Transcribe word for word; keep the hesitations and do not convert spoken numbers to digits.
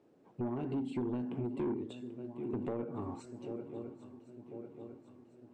"Why did you let me do it?" the boy asked.